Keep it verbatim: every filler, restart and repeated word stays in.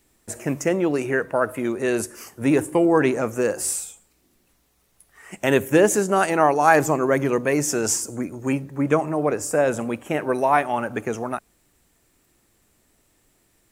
continually here at Parkview is the authority of this. And if this is not in our lives on a regular basis, we, we, we don't know what it says, and we can't rely on it because we're not